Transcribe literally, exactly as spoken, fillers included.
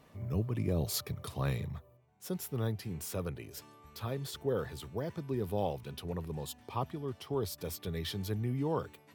nobody else can claim. Since the nineteen seventies, Times Square has rapidly evolved into one of the most popular tourist destinations in New York.